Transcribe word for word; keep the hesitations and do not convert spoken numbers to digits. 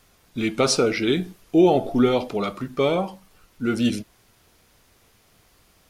Les passagers, hauts en couleur pour la plupart, le vivent